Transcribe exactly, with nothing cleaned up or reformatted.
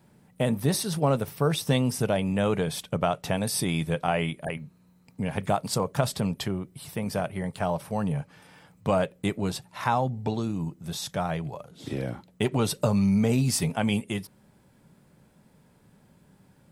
And this is one of the first things that I noticed about Tennessee that I, I you know, had gotten so accustomed to things out here in California, but it was how blue the sky was. Yeah. It was amazing. I mean, it